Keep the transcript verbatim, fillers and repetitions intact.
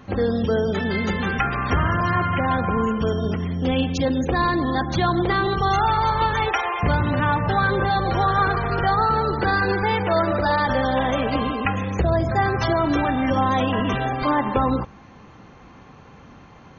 Tương bừng hát ca vui mừng ngày trần gian ngập trong nắng mới, vầng hào quang thơm hoa đón dần thế tôn ra đời, soi sáng cho muôn loài phát vọng.